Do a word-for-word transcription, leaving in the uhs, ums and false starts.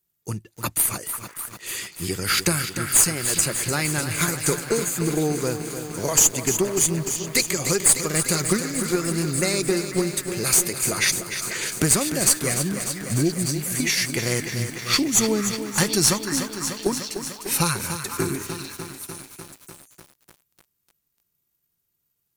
und Abfall. Ihre starken Zähne zerkleinern harte Ofenrohre, rostige Dosen, dicke Holzbretter, Glühbirnen, Nägel und Plastikflaschen. Besonders gern mögen sie Fischgräten, Schuhsohlen, alte Socken und Fahrradöl.